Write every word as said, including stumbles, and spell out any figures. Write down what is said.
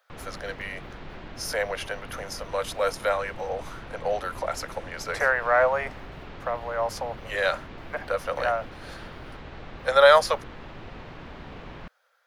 is going to be sandwiched in between some much less valuable and older classical music. Terry Riley, probably also. Yeah, definitely. Yeah. And then I also